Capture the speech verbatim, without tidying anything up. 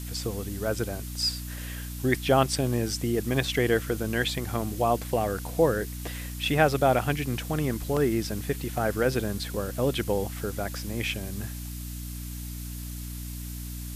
facility residents. Ruth Johnson is the administrator for the nursing home Wildflower Court. She has about one hundred twenty employees and fifty-five residents who are eligible for vaccination.